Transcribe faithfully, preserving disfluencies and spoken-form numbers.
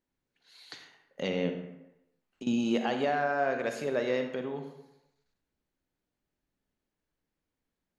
Eh, y allá, Graciela, allá en Perú,